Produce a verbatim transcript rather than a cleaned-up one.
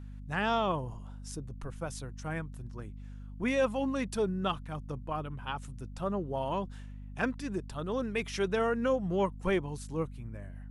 "Now," said the professor triumphantly, "we have only to knock out the bottom half of the tunnel wall, empty the tunnel, and make sure there are no more Quabos lurking there."